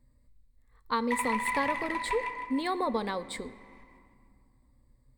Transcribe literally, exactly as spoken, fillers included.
ଆମେ ସଂସ୍କାର କରୁଛୁ, ନିୟମ ବନାଉଛୁ ।